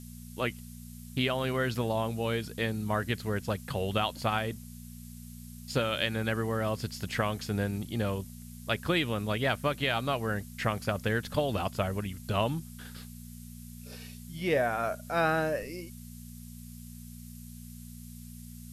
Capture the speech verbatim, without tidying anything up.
like, he only wears the long boys in markets where it's, like, cold outside. So, and then everywhere else, it's the trunks. And then, you know, like Cleveland, like, yeah, fuck yeah, I'm not wearing trunks out there. It's cold outside. What are you, dumb? Yeah. Uh,